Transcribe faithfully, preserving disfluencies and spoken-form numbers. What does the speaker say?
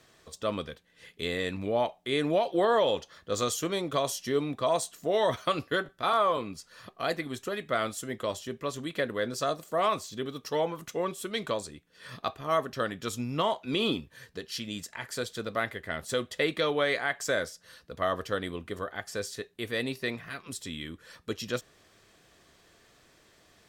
What's done with it? In what in what world does a swimming costume cost four hundred pounds? I think it was twenty pounds swimming costume plus a weekend away in the south of France to deal with the trauma of a torn swimming cossie. A power of attorney does not mean that she needs access to the bank account, so take away access. The power of attorney will give her access to if anything happens to you, but you just